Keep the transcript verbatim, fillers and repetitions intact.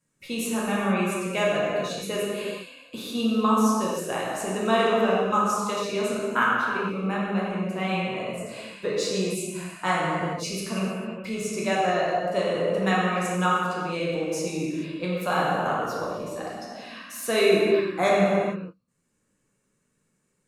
piece her memories together, because she says he must have said, so the modal verb must suggests she doesn't actually remember him saying this, but she's um, she's kind of pieced together the, the memories enough to be able to infer that that was what he said. So um,